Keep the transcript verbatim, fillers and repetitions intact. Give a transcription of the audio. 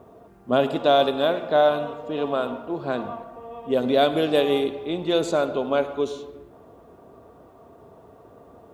Mari kita dengarkan firman Tuhan yang diambil dari Injil Santo Markus